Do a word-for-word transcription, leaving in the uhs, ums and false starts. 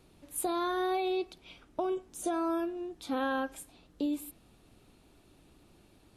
Zeit und sonntags ist